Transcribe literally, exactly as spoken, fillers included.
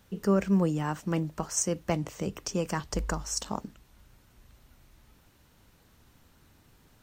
ffigwr mwyaf mae'n bosib benthyg tuag at y gost hon.